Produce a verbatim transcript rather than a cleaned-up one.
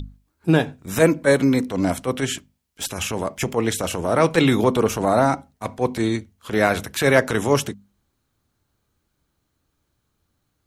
Ναι. Δεν παίρνει τον εαυτό της στα σοβα... πιο πολύ στα σοβαρά, ούτε λιγότερο σοβαρά από ό,τι χρειάζεται. Ξέρει ακριβώς τι